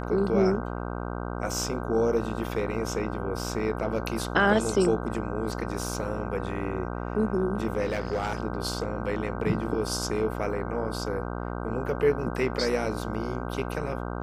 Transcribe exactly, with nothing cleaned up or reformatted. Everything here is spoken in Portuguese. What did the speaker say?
pontuar. Uhum. As cinco horas de diferença aí de você. Tava aqui escutando ah, um pouco de música, de samba, de, uhum. de velha guarda do samba. E lembrei de você. Eu falei, nossa, eu nunca perguntei pra Yasmin o que que ela